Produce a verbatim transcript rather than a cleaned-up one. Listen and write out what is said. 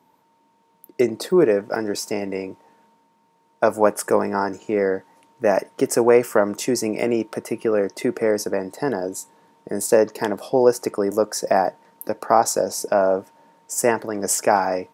intuitive understanding of what's going on here that gets away from choosing any particular two pairs of antennas and instead kind of holistically looks at the process of sampling the sky